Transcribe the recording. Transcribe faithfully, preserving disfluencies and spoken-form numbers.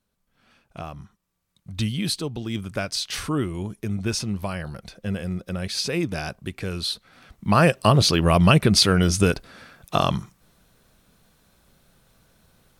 Um, do you still believe that that's true in this environment? And and and I say that because my honestly, Rob, my concern is that um,